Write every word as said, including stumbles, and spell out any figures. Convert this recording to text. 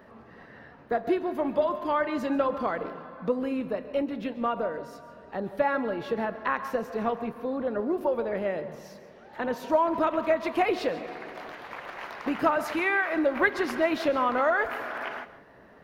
that people from both parties and no party believe that indigent mothers and families should have access to healthy food and a roof over their heads and a strong public education. Because here in the richest nation on earth,